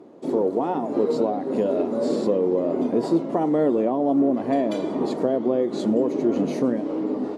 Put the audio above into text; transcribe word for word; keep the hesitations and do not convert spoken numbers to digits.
For a while, it looks like. Uh, so uh, this is primarily all I'm going to have is crab legs, some oysters, and shrimp.